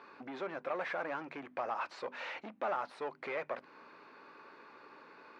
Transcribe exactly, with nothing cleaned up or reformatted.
bisogna tralasciare anche il palazzo. Il palazzo che è part-